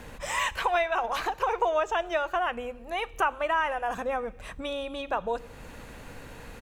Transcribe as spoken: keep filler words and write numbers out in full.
ทำไมแบบว่าทำไมโปรโมชั่นเยอะขนาดนี้นี่จำไม่ได้แล้วนะคะเนี่ยมีมีแบบโบ